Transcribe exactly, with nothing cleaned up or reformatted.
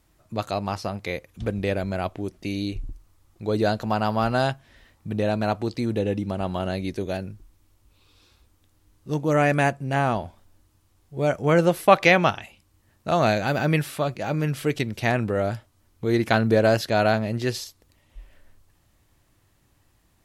bakal masang kayak bendera merah putih. Gue jalan kemana-mana, bendera merah putih udah ada di mana-mana gitu kan. Look where I'm at now. Where where the fuck am I? Oh, I'm I'm in fuck I'm in freaking Canberra. Gue di Canberra sekarang, and just